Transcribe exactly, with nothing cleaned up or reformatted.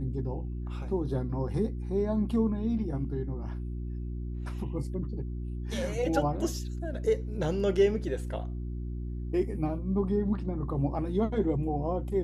けど、はい、当時あの平安京のエイリアンというのがご存知で、えー、ちょっと知らないな。え、何のゲーム機ですか？え、何のゲーム機なのかも、あのいわゆるもうアーケード